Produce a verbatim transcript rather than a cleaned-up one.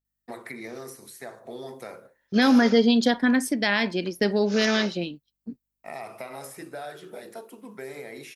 uma criança, você aponta. Não, mas a gente já tá na cidade, eles devolveram a gente. Ah, tá na cidade, aí tá tudo bem. Aí